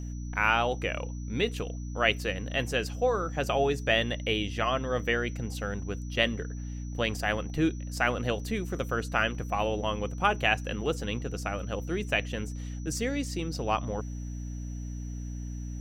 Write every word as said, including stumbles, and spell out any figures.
I'll go. Mitchell writes in and says, horror has always been a genre very concerned with gender. Playing Silent, two, Silent Hill two for the first time to follow along with the podcast and listening to the Silent Hill three sections, the series seems a lot more